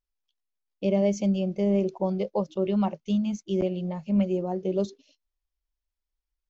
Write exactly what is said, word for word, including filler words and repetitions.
Era descendiente del conde Osorio Martínez y del linaje medieval de los